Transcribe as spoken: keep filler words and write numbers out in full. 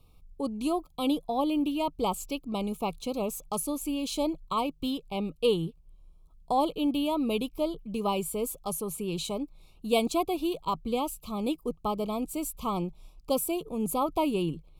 उद्योग आणि all India plastic manufacturers association I P M A, all India medical devices association यांच्यातही आपल्या स्थानिक उत्पादनांचे स्थान कसे उंचावता येईल